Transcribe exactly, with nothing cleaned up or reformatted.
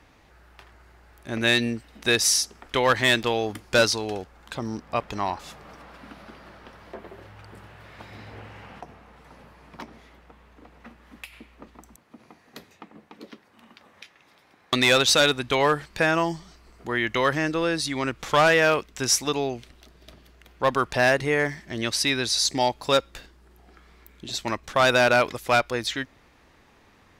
And then this door handle bezel will come up and off. On the other side of the door panel, where your door handle is, you want to pry out this little rubber pad here, and you'll see there's a small clip. You just want to pry that out with a flat blade screw.